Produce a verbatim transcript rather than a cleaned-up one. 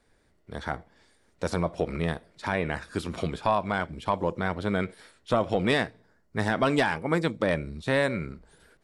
นะครับแต่สำหรับผมเนี่ยใช่นะคือผมชอบมากผมชอบรถมากเพราะฉะนั้นสำหรับผมเนี่ยนะฮะบางอย่างก็ไม่จำเป็นเช่น